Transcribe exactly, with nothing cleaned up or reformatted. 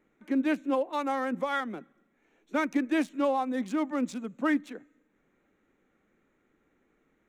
conditional on our environment. It's not conditional on the exuberance of the preacher.